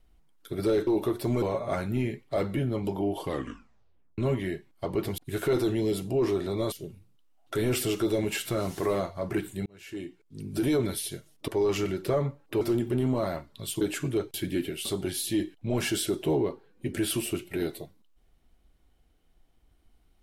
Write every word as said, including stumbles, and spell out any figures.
Когда я как-то мыло, они обильно благоухали. Многие об этом. И какая-то милость Божия для нас. Конечно же, когда мы читаем про обретение мощей древности, то положили там, то это не понимаем, насколько чудо свидетельство обрести мощи святого и присутствовать при этом.